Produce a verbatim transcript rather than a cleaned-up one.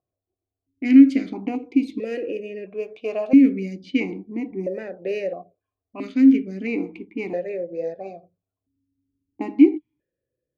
En ocako dog tic man i nino dwe pyera aryo wiye acel me dwe me abiro mwaka alip aryo ki pyera aryo wiye aryo. Ladit